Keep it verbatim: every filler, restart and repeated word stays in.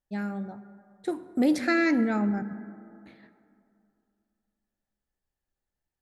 一样的，就没差，你知道吗？